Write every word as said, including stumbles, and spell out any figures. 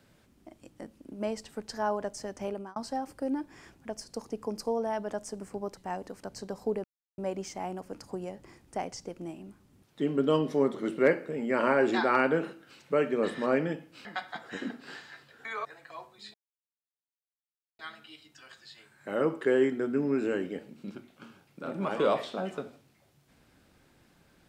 het meeste vertrouwen dat ze het helemaal zelf kunnen. Maar dat ze toch die controle hebben dat ze bijvoorbeeld buiten of dat ze de goede medicijn of het goede tijdstip nemen. Tim, bedankt voor het gesprek. En je haar zit ja. aardig. Beter als mijne. En ik hoop misschien een keertje terug te zien. Oké, okay, dat doen we zeker. Nou, dan mag je afsluiten.